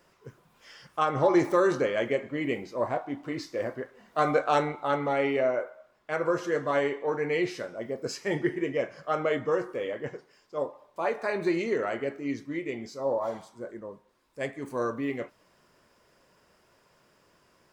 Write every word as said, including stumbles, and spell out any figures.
On Holy Thursday, I get greetings, or Happy Priest Day. Happy on the on on my uh, anniversary of my ordination, I get the same greeting again. On my birthday, I guess. So five times a year, I get these greetings. Oh, I'm, you know, thank you for being a